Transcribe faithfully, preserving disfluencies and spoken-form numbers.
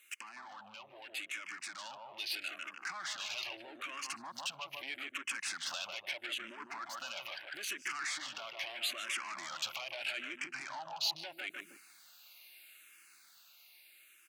Fire or no warranty coverage at all? Listen up. CarShield has a low-cost month-to-month vehicle protection plan that covers more parts than ever. Visit carshield dot com slash audio to find out how you can pay almost nothing